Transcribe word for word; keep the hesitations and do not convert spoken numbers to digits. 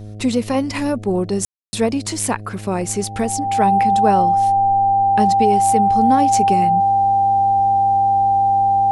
to defend her borders, ready to sacrifice his present rank and wealth, and be a simple knight again.